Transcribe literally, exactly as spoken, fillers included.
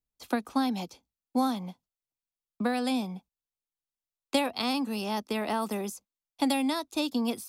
for climate, one. Berlin. They're angry at their elders, and they're not taking it